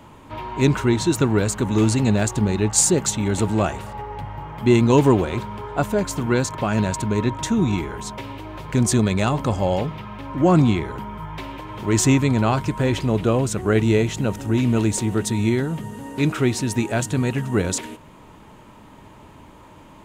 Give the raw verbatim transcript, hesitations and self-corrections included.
increases the risk of losing an estimated six years of life. Being overweight affects the risk by an estimated two years. Consuming alcohol, one year. Receiving an occupational dose of radiation of three millisieverts a year increases the estimated risk